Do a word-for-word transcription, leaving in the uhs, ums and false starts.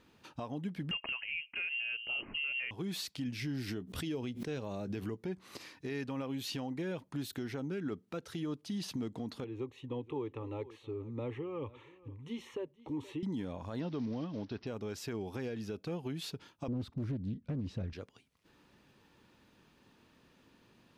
a rendu public russe qu'il juge prioritaire à développer. Et dans la Russie en guerre, plus que jamais, le patriotisme contre les Occidentaux est un axe majeur. dix-sept consignes, rien de moins, ont été adressées aux réalisateurs russes à Moscou jeudi, Anissa El Jabri.